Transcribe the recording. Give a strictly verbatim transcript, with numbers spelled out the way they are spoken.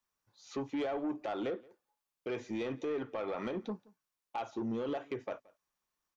Sufi Abu Taleb, presidente del parlamento, asumió la jefatura.